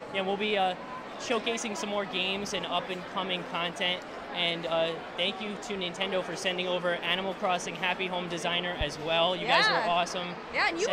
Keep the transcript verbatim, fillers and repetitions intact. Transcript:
Yeah, we'll be uh, showcasing some more games and up-and-coming content. And uh, thank you to Nintendo for sending over Animal Crossing Happy Home Designer as well. You yeah. guys were awesome. Yeah, and you